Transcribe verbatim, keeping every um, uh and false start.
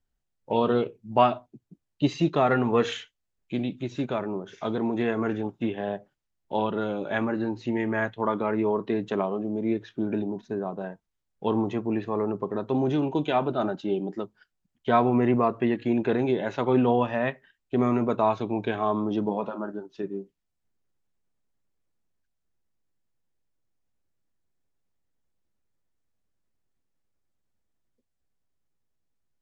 और बा किसी कारणवश कि किसी कारणवश अगर मुझे इमरजेंसी है, और इमरजेंसी में मैं थोड़ा गाड़ी और तेज चला रहा हूँ जो मेरी एक स्पीड लिमिट से ज्यादा है, और मुझे पुलिस वालों ने पकड़ा, तो मुझे उनको क्या बताना चाहिए? मतलब क्या वो मेरी बात पे यकीन करेंगे? ऐसा कोई लॉ है कि मैं उन्हें बता सकूं कि हाँ मुझे बहुत इमरजेंसी थी?